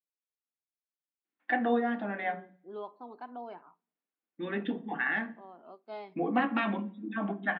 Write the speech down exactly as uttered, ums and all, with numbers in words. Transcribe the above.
Cắt đôi ra cho nó đẹp. Luộc xong rồi cắt đôi à? Rồi lên trục hỏa. Rồi ok. Mỗi bát ba bốn ba bốn chả.